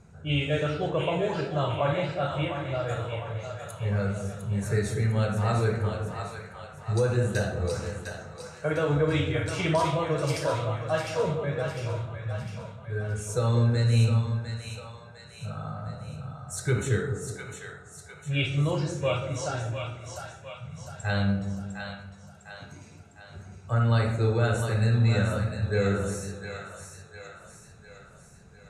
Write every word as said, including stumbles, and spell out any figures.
И эта штука поможет нам понять ответ на этот вопрос. He says Srimad Bhagavatam. What is that? Когда вы говорите Шримад Бхагаватам сказано, о чем это? There are so many uh, scriptures. Есть множество писаний. And unlike the West and India, there's